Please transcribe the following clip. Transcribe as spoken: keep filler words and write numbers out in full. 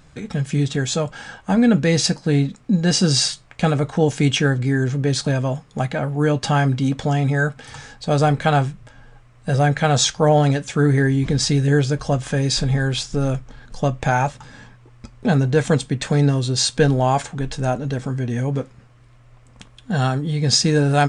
confused here. So I'm going to basically, this is kind of a cool feature of Gears. We basically have a like a real-time D-plane here. So as I'm kind of as I'm kind of scrolling it through here, you can see there's the club face and here's the club path. And the difference between those is spin loft. We'll get to that in a different video, but um, you can see that as I'm